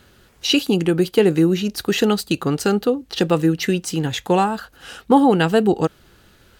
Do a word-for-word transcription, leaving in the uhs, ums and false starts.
Všichni, kdo by chtěli využít zkušeností konsentu, třeba vyučující na školách, mohou na webu